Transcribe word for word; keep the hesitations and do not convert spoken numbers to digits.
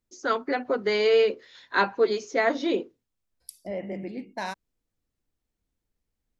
para poder a polícia agir. É, debilitar